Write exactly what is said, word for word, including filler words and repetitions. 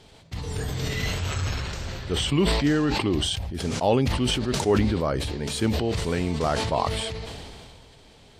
The Sleuthgear Recluse is an all-inclusive recording device in a simple plain black box.